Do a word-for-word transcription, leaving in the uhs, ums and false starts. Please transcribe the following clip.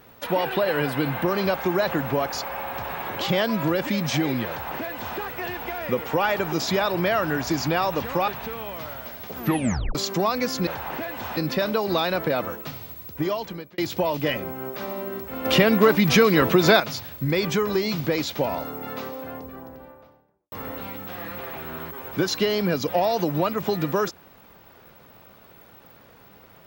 Baseball player has been burning up the record books. Ken Griffey Junior The pride of the Seattle Mariners is now the pride. The strongest Nintendo lineup ever. The ultimate baseball game. Ken Griffey Junior presents Major League Baseball. This game has all the wonderful diversity